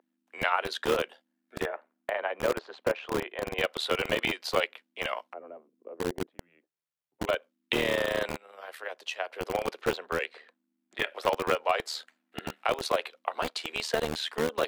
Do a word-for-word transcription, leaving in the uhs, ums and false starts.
not as good. Yeah. And I noticed especially in the episode, and maybe it's like, you know, I don't have a very good T V, but in, I forgot the chapter, the one with the prison break. Yeah. With all the red lights. Mm-hmm. I was like, are my T V settings screwed? Like,